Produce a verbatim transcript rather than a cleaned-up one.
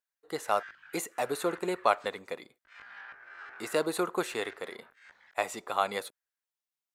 के साथ इस एपिसोड के लिए पार्टनरिंग करी। इस एपिसोड को शेयर करें। ऐसी कहानियाँ